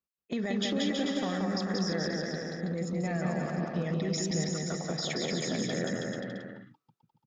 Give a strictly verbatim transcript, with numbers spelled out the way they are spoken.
Eventually, the farm was preserved and is now Andy Smith Equestrian Center.